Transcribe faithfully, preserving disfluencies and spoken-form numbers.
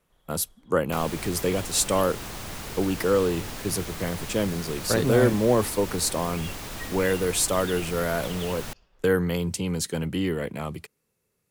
us right now because they got to start a week early because they're preparing for Champions League. So right, they're right. more focused on where their starters are at and what their main team is going to be right now because